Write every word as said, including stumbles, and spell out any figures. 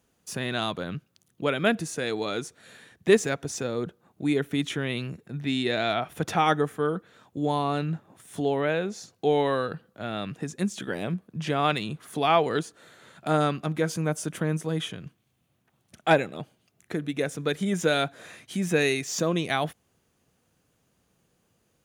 Saint Alban. What I meant to say was, this episode, we are featuring the uh, photographer Juan Flores, or um, his Instagram, Johnny Flowers. Um, I'm guessing that's the translation. I don't know. Could be guessing, but he's a, he's a Sony Alpha